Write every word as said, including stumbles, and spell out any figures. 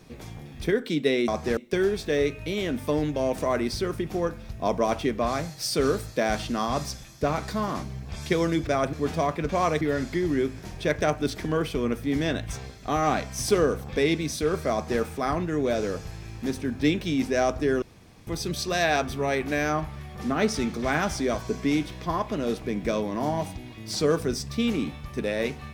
Turkey Day out there Thursday and Foam Ball Friday Surf Report all brought to you by surf dash knobs dot com. Killer new about we're talking about here on Guru. Check out this commercial in a few minutes. All right, surf, baby surf out there, flounder weather. Mister Dinky's out there for some slabs right now. Nice and glassy off the beach. Pompano's been going off. Surf is teeny today.